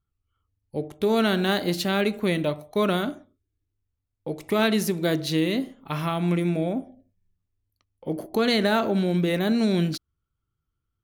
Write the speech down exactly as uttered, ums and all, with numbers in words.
okutoorana eki arikwenda kukora, okutwarizibwa gye aha murimo, okukorera omu mbeera nungi.